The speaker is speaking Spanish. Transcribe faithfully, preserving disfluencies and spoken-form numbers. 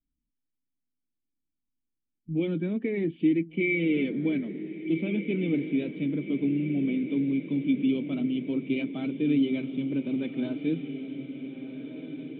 Bueno, tengo que decir que, bueno, tú sabes que la universidad siempre fue como un momento muy conflictivo para mí porque aparte de llegar siempre tarde a clases,